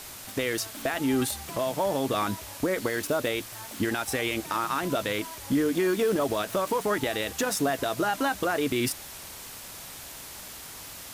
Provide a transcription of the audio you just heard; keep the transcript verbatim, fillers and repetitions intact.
There's bad news. Oh, oh hold on. Where, where's the bait? You're not saying I I'm the bait. You, you, you know what? For, for, forget it. Just let the blah, blah, bloody beast